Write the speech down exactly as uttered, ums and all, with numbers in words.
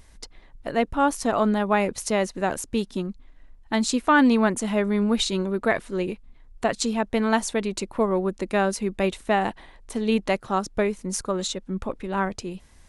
but they passed her on their way upstairs without speaking, and she finally went to her room wishing, regretfully, that she had been less ready to quarrel with the girls who bade fair to lead their class both in scholarship and popularity.